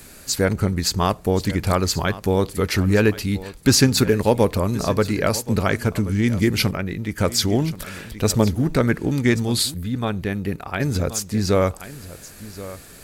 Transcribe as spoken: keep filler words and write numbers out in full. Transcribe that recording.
Es werden können wie Smartboard, digitales Whiteboard, Virtual Reality bis hin zu den Robotern. Aber die ersten drei Kategorien geben schon eine Indikation, dass man gut damit umgehen muss, wie man denn den Einsatz dieser